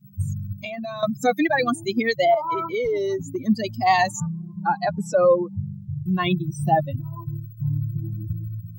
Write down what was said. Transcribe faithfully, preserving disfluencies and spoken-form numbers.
And um, so if anybody wants to hear that, it is the M J Cast uh, episode ninety-seven.